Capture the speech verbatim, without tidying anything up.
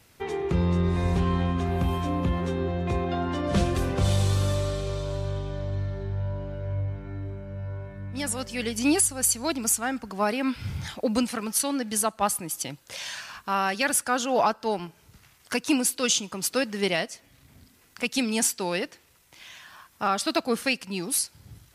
Меня зовут Юлия Денисова. Сегодня мы с вами поговорим об информационной безопасности. Я расскажу о том, каким источникам стоит доверять, каким не стоит, что такое фейк-ньюс,